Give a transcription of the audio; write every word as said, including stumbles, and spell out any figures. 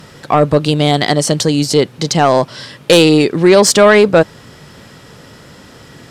our boogeyman and essentially used it to tell a real story, but